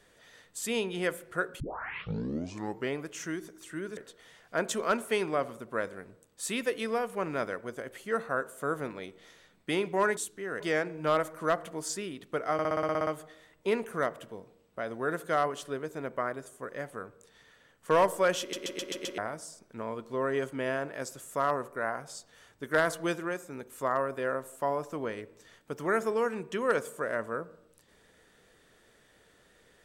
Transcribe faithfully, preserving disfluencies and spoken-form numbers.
Seeing ye have per- and obeying the truth through the unto unfeigned love of the brethren. See that ye love one another with a pure heart fervently, being born of spirit, again, not of corruptible seed, but of incorruptible, by the word of God which liveth and abideth forever. For all flesh is grass, and all the glory of man as the flower of grass. The grass withereth, and the flower thereof falleth away. But the word of the Lord endureth forever.